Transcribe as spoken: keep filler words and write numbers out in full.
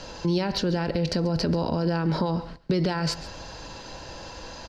نیت رو در ارتباط با آدم‌ها به دست